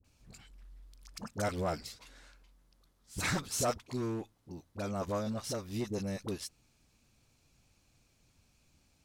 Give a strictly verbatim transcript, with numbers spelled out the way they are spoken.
Largados. Sabe, sabe que o, o carnaval é a nossa vida, né?